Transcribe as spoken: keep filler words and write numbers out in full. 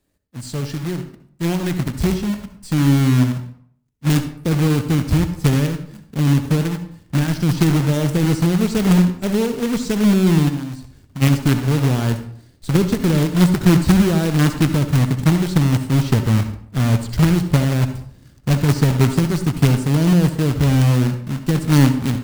and so should you. They want to make a petition to make February thirteenth, today, on recording, National Shave of Balls Day. Listen, over seven, over seven million users Manscaped worldwide. So go check it out. Use the code T D I at manscaped dot com for twenty percent off free shipping. Uh, it's a tremendous product. Like I said, they've sent us the kits. The lawnmower four point oh gets me